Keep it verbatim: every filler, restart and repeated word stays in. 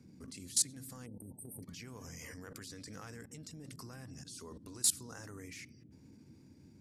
motif signifying joy, representing either intimate gladness or blissful adoration.